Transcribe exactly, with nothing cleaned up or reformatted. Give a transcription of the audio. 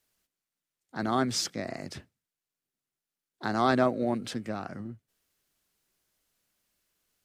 and I'm scared, and I don't want to go,